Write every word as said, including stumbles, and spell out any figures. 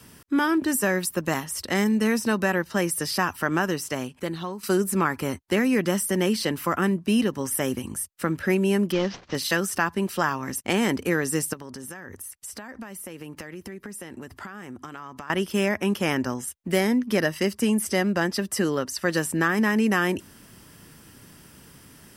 Mom deserves the best, and there's no better place to shop for Mother's Day than Whole Foods Market. They're your destination for unbeatable savings, from premium gifts to show-stopping flowers and irresistible desserts. Start by saving thirty-three percent with Prime on all body care and candles. Then get a fifteen stem bunch of tulips for just nine ninety-nine.